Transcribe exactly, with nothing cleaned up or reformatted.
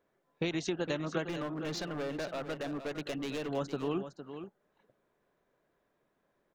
He received the Democratic nomination when the other Democratic candidate was the rule.